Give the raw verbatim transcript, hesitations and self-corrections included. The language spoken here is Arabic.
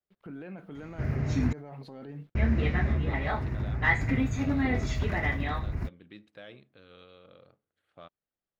كلنا كلنا كنا كده واحنا صغيرين. 예방을 위하여 마스크를 착용하여 주시기 바라며. جنب البيت بتاعي آه، ف